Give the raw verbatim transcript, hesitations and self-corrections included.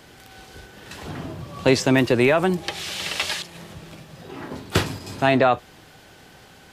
Place them into the oven. Find out